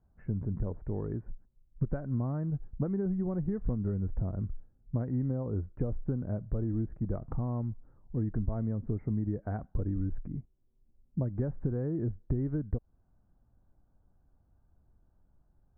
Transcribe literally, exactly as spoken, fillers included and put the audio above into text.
and tell stories. With that in mind, let me know who you want to hear from during this time. My email is justin at buddyruski dot com, or you can find me on social media at buddyruski. My guest today is David